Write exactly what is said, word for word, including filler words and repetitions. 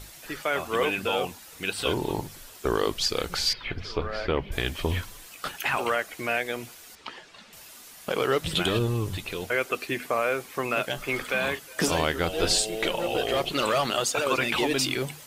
T five oh, rope, though. Oh, the rope sucks. It's like so painful. Ow. Wrecked Magnum. Wait, what rope did you get to kill? I got the T five from that okay. pink bag. Oh, I got the skull. That dropped in the realm, and I said I was gonna give it to you.